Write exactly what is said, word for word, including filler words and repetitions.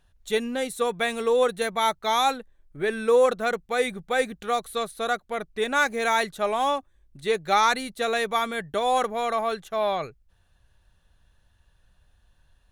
चेन्नईसँ बैंगलोर जयबाक काल वेल्लोर धरि पैघ पैघ ट्रकसँ सड़क पर तेना घेरायल छलहुँ जे गाड़ी चलयबामे डर भऽ रहल छल।